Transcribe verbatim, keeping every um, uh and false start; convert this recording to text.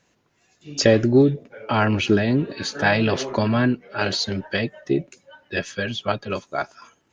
Chetwood's arm's-length style of command also impacted the First Battle of Gaza.